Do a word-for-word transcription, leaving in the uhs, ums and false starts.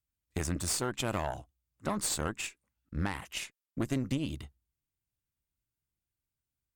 isn't to search at all. Don't search. Match with Indeed.